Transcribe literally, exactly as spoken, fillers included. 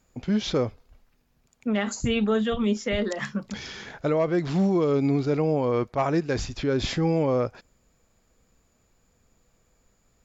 En plus. Merci, bonjour Michel. Alors avec vous, euh, nous allons euh, parler de la situation euh,